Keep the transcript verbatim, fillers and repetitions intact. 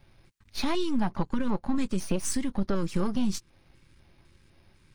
社員が心を込めて接することを表現し、